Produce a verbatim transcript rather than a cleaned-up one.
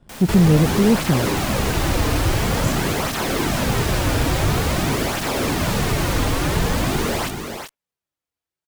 You can read it for yourself.